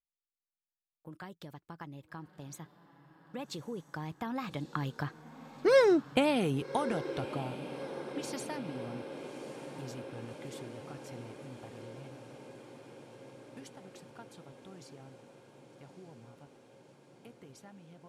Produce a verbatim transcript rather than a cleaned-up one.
Kun kaikki ovat pakanneet kamppeensa, Reggie huikkaa, että on lähdön aika. Mm. Ei, odottakaa. Missä Sammy on? Isabella kysyy ja katselee ympärilleen. Ystävykset katsovat toisiaan ja huomaavat, ettei Sammy hevo